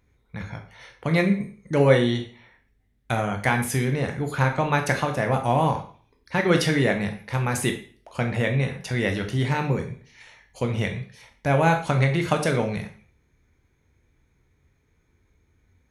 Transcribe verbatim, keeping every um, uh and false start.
นะครับเพราะงั้นโดยการซื้อเนี่ยลูกค้าก็มักจะเข้าใจว่าอ๋อถ้าโดยเฉลี่ยเนี่ยทำมาสิบคอนเทนต์เนี่ยเฉลี่ยอยู่ที่ ห้าหมื่น คนเห็นแต่ว่าคอนเทนต์ที่เขาจะลงเนี่ย